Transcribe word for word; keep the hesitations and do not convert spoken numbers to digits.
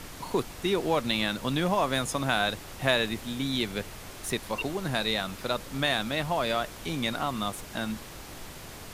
sjuttio i ordningen. Och nu har vi en sån här här är ditt liv situation här igen. För att med mig har jag ingen annans än